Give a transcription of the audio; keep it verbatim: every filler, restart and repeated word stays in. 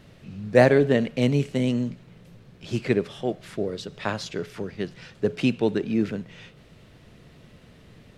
better than anything he could have hoped for as a pastor for his the people that you've